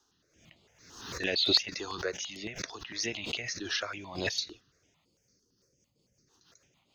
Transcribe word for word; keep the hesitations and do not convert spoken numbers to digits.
La société rebaptisée produisait les caisses de chariots en acier.